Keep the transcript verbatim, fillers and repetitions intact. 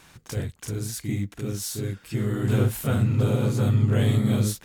Protect us, keep us secure, defend us, and bring us